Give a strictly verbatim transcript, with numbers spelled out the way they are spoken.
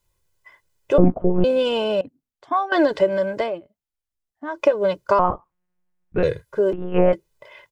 좀 고민이 처음에는 됐는데 생각해 보니까 네. 그 이게